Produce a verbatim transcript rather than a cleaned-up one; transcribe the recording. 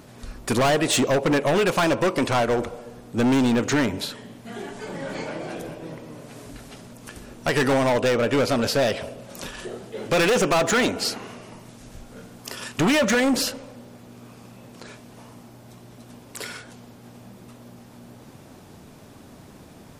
Delighted, she opened it only to find a book entitled The Meaning of Dreams. I could go on all day, but I do have something to say. But it is about dreams. Do we have dreams?